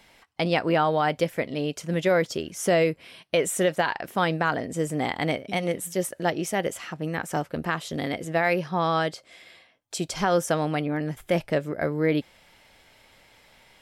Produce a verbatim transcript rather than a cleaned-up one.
and yet we are wired differently to the majority. So it's sort of that fine balance, isn't it? And it and it's just, like you said, it's having that self-compassion. And it's very hard to tell someone when you're in the thick of a really